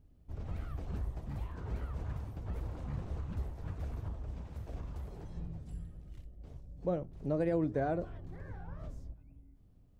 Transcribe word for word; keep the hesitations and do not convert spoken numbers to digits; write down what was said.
Bueno, no quería ultear.